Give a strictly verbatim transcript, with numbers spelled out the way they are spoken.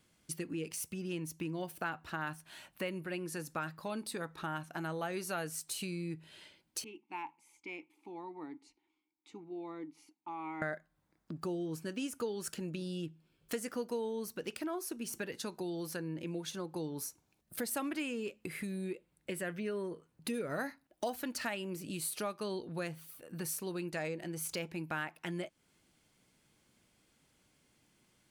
that we experience being off that path then brings us back onto our path and allows us to take that step forward towards our goals. Now, these goals can be physical goals, but they can also be spiritual goals and emotional goals. For somebody who is a real doer, oftentimes you struggle with the slowing down and the stepping back and the